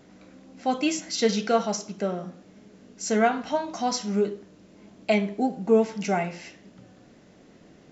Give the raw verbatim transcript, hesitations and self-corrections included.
Fortis Surgical Hospital Serapong Course Road and Woodgrove Drive